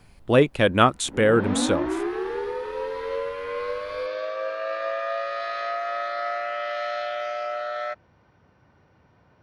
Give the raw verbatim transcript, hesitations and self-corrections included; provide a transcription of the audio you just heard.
Blake had not spared himself.